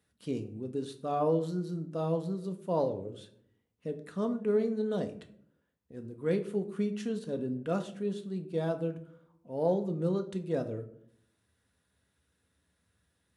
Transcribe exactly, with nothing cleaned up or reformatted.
king, with his thousands and thousands of followers, had come during the night, and the grateful creatures had industriously gathered all the millet together